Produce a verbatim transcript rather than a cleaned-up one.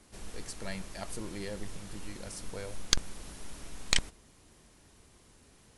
explain absolutely everything to you as well.